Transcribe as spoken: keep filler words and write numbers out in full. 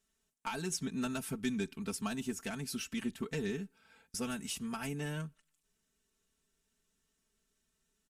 alles miteinander verbindet. Und das meine ich jetzt gar nicht so spirituell, sondern ich meine